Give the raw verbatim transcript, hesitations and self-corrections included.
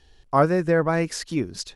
Are they thereby excused?